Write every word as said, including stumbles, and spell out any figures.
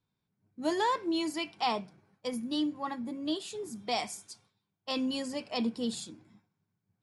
Willard Music Ed is named one of the nation's best in music education.